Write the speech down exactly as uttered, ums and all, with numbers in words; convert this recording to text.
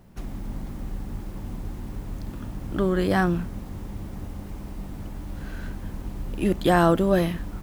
รู้หรือยังหยุดยาวด้วย